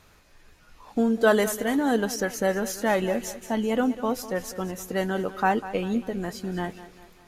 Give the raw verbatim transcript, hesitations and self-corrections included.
Junto al estreno de los terceros tráilers salieron pósters con estreno local e internacional.